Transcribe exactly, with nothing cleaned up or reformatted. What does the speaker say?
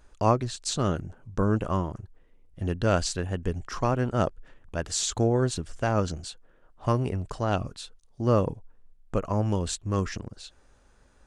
August sun burned on, and the dust that had been trodden up by the scores of thousands hung in clouds, low but almost motionless.